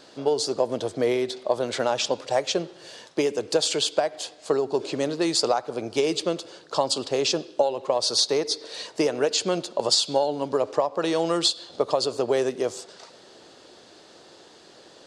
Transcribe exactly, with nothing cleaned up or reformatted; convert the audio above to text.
Symbols the government have made of international protection, be it the disrespect for local communities, the lack of engagement, consultation all across the state, the enrichment of a small number of property owners because of the way that you've